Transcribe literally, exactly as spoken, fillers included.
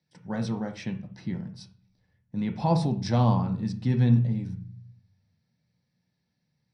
resurrection appearance. And the Apostle John is given a